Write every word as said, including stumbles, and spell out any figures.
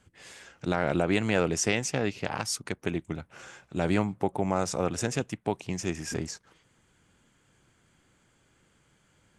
La, la vi en mi adolescencia, dije, ah, su qué película. La vi un poco más adolescencia, tipo quince dieciséis.